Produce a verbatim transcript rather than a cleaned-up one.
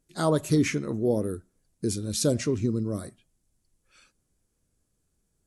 allocation of water is an essential human right.